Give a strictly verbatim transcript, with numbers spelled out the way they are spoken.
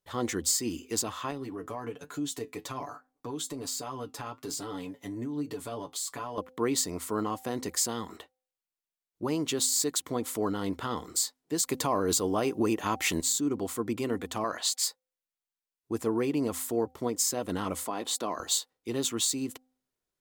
one hundred C is a highly regarded acoustic guitar, boasting a solid top design and newly developed scalloped bracing for an authentic sound. Weighing just six point four nine pounds, this guitar is a lightweight option suitable for beginner guitarists. With a rating of four point seven out of five stars, it has received